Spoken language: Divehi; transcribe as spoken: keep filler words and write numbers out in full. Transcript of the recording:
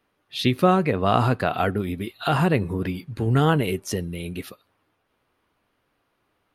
ޝިފާގެ ވާހަކަ އަޑު އިވި އަހަރެން ހުރީ ބުނާނެ އެއްޗެއް ނޭނގިފަ